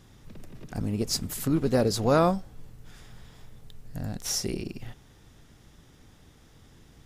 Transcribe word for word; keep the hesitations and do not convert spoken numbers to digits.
I'm going to get some food with that as well. Uh, let's see.